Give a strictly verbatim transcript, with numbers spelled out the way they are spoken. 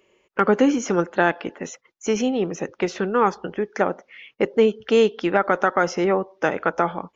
Aga tõsisemalt rääkides, siis inimesed, kes on naasnud, ütlevad, et neid keegi väga tagasi ei oota ega taha.